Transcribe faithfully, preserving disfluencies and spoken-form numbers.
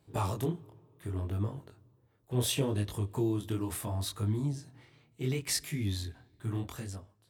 Pardon, que l'on demande, conscient d'être cause de l'offense commise, et l'excuse que l'on présente.